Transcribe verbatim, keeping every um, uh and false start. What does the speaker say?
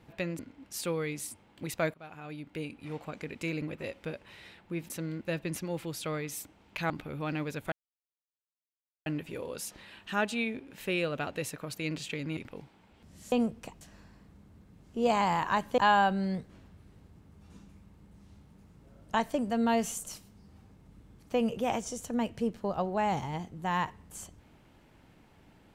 Been stories. We spoke about how you be you're quite good at dealing with it, but we've some. There have been some awful stories. Campo, who I know was a friend of yours. How do you feel about this across the industry and the people? I think, yeah, I think. Um, I think the most thing, yeah, it's just to make people aware that